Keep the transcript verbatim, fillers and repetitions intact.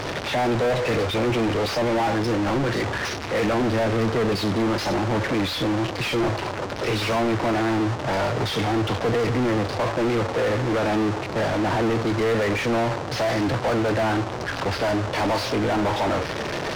شان دوست که لطفاً جون دوستان ما از زندان بودیم اعلام کرده که به مثلا حکم ایشون اجرا میکنن اصولا تو خود این اتفاق نمیفته میبرن محل دیگه و ایشونو مثلا انتقال بدن گفتن تماس بگیرن با خانواده